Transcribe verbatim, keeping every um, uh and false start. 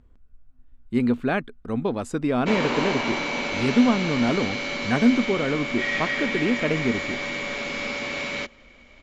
எங்க ஃபிளாட் ரொம்ப வசதியான இடத்துல இருக்கு. எது வாங்கணும்னாலும் நடந்து போற அளவுக்கு பக்கத்துலயே கடைங்க இருக்கு.